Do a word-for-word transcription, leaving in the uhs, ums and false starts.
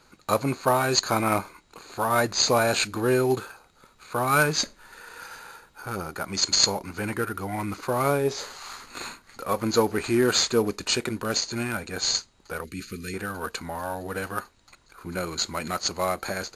oven fries, kind of fried slash grilled fries. Uh, got me some salt and vinegar to go on the fries. The oven's over here, still with the chicken breast in it. I guess that'll be for later or tomorrow or whatever. Who knows? Might not survive past